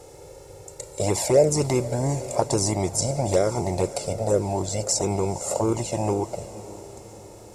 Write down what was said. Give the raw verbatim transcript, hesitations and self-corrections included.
Ihr Fernsehdebüt hatte sie mit sieben Jahren in der Kindermusiksendung "Fröhliche Noten".